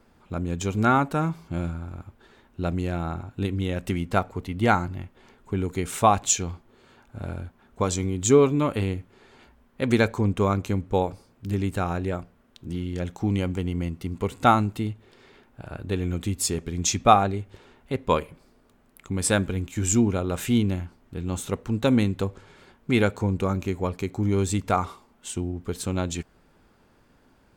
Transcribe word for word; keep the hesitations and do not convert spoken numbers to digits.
la mia giornata, eh, la mia, le mie attività quotidiane, quello che faccio eh, quasi ogni giorno e, e vi racconto anche un po' dell'Italia, di alcuni avvenimenti importanti, eh, delle notizie principali e poi, come sempre in chiusura alla fine del nostro appuntamento, vi racconto anche qualche curiosità su personaggi.